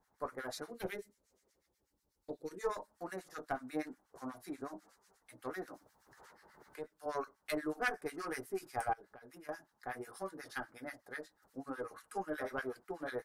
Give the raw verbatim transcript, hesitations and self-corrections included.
porque la segunda vez ocurrió un hecho también conocido en Toledo, que por el lugar que yo le dije a la alcaldía, Callejón de San Ginestres, uno de los túneles, hay varios túneles